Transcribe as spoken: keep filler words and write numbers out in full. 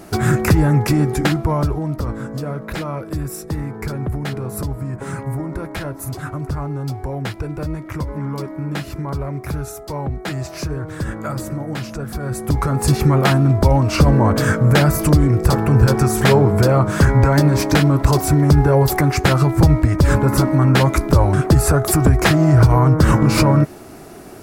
Klären geht überall unter, ja klar, ist eh kein Wunder, so wie Wunderkerzen am Tannenbaum, denn deine Glocken läuten nicht mal am Christbaum. Ich chill erstmal und stell fest, du kannst nicht mal einen bauen. Schau mal, wärst du im Takt und hättest Flow, wär deine Stimme trotzdem in der Ausgangssperre vom Beat, das nennt man Lockdown. Ich sag zu dir Krihan und schau